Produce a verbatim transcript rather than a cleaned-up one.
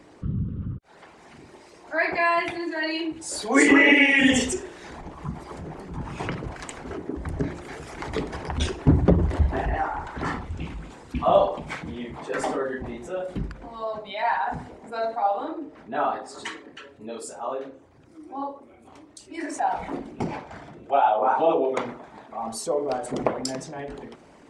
Alright guys, who's ready? Sweet! Oh, you just ordered pizza? Well, yeah. Is that a problem? No, it's just no salad. Well, here's a salad. Wow, wow. What a woman. Oh, I'm so glad to be pregnant tonight.